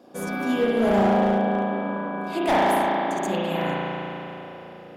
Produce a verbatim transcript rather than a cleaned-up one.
Just a few little hiccups to take care of.